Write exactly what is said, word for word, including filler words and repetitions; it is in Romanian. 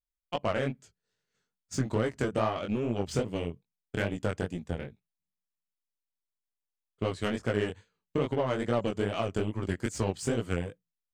aparent sunt corecte, dar nu observă realitatea din teren. Claus Iohannis, care e preocupat mai degrabă de alte lucruri decât să observe